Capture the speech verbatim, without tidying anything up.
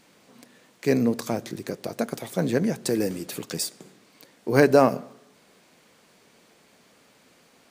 كاين النطقات اللي كتعطى كتعطى لجميع التلاميذ في القسم، وهذا